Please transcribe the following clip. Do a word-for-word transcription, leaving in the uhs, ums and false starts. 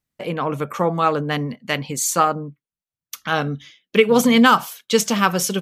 in Oliver Cromwell and then then his son. Um, but it wasn't enough just to have a sort of